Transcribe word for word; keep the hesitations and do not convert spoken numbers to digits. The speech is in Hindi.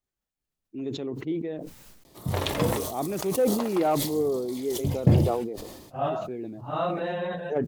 चलो ठीक है। तो आपने सोचा कि आप ये करना चाहोगे हाँ, इस फील्ड में? हाँ, मैं